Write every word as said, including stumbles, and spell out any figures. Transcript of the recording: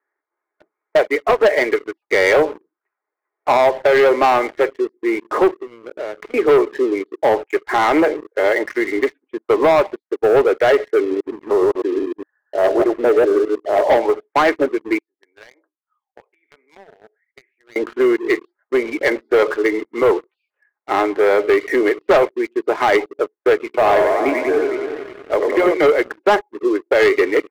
At the other end of the scale are burial mounds such as the Koten uh, keyhole tombs of Japan, uh, including this, which is the largest of all, the Daisen keyhole tomb, uh, which measures uh, almost five hundred meters in length, or even more if you include its three encircling moats. And uh, the tomb itself reaches a height of thirty-five meters. Uh, we don't know exactly who is buried in it,